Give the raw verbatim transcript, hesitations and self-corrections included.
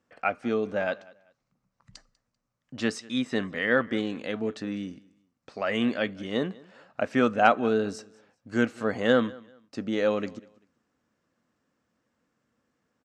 I feel that just Ethan Bear being able to be playing again, I feel that was good for him to be able to get